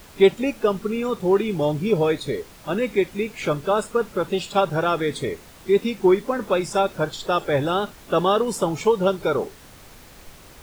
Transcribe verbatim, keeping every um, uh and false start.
કેટલીક કંપનીઓ થોડી મોંઘી હોય છે અને કેટલીક શંકાસ્પદ પ્રતિષ્ઠા ધરાવે છે, તેથી કોઈ પણ પૈસા ખર્ચતા પહેલા તમારું સંશોધન કરો.